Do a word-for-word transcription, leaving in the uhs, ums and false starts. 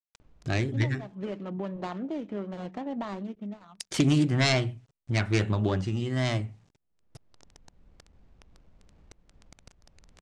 Đấy, đấy là nhạc Việt mà buồn lắm thì thường là các cái bài như thế nào? Chị nghĩ thế này, nhạc Việt mà buồn chị nghĩ thế này.